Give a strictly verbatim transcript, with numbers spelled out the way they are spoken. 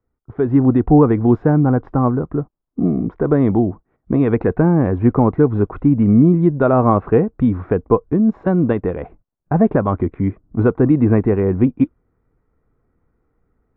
Vous faisiez vos dépôts avec vos scènes dans la petite enveloppe, là? Hum, c'était bien beau. Mais avec le temps, ce vieux compte-là vous a coûté des milliers de dollars en frais, puis vous ne faites pas une scène d'intérêt. Avec la banque Q, vous obtenez des intérêts élevés et